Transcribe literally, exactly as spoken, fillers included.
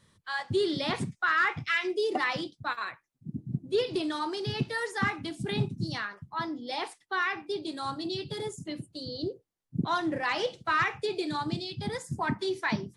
uh, the left part and the right part. The denominators are different, Kian. On left part, the denominator is fifteen. On right part, the denominator is forty-five.